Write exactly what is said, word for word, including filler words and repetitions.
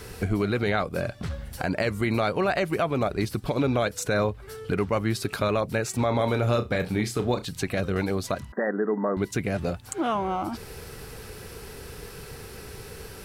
who were living out there. And every night, or like every other night, they used to put on a Knight's Tale. Little brother used to curl up next to my mum in her bed, and they used to watch it together, and it was like their little moment together. Aww.